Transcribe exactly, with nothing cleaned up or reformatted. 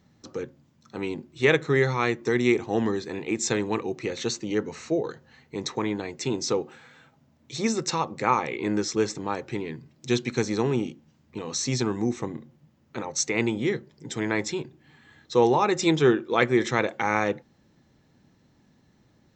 But I mean, he had a career high thirty-eight homers and an eight seventy-one O P S just the year before in twenty nineteen. So he's the top guy in this list, in my opinion, just because he's only, you know, a season removed from an outstanding year in twenty nineteen. So a lot of teams are likely to try to add